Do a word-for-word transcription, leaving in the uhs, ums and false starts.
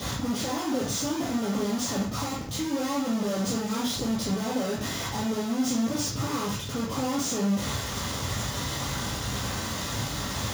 We found that some immigrants had caught two wagon beds and washed them together, and were using this craft precaution